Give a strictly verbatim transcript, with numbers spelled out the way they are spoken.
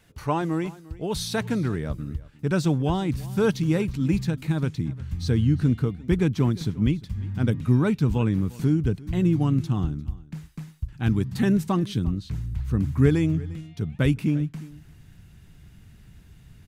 primary or secondary oven. It has a wide thirty-eight litre cavity, so you can cook bigger joints of meat and a greater volume of food at any one time. And with ten functions, from grilling to baking